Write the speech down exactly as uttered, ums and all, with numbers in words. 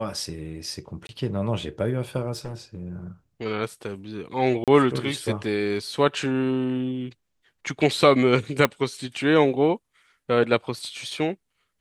Ouais, c'est c'est compliqué. Non, non, j'ai pas eu affaire à ça. C'est euh, Ouais, c'était abusé. En gros, le chaud truc, l'histoire. c'était soit tu, tu consommes euh, de la prostituée, en gros, euh, de la prostitution,